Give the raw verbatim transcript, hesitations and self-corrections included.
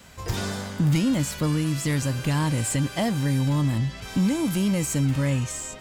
Venus believes there's a goddess in every woman. New Venus Embrace.